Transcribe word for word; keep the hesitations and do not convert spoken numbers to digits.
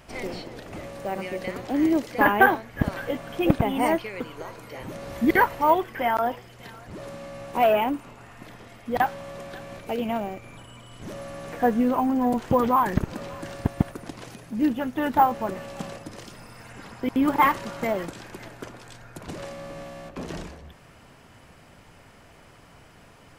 And you die. It's King Penis. You're a host, Alex. I am? Yep. How do you know that? Because you only hold four bars. You jump through the teleporter. So you have to stay.